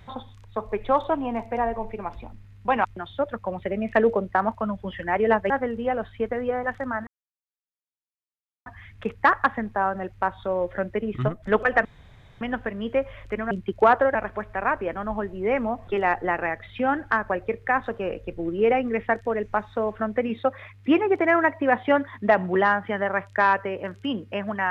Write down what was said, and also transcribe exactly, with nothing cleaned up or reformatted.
sospechosos ni en espera de confirmación. Bueno, nosotros como Seremi de Salud contamos con un funcionario las veinticuatro horas del día, los siete días de la semana, que está asentado en el paso fronterizo, uh-huh. lo cual también nos permite tener una veinticuatro horas respuesta rápida. No nos olvidemos que la, la reacción a cualquier caso que, que pudiera ingresar por el paso fronterizo tiene que tener una activación de ambulancias, de rescate, en fin, es una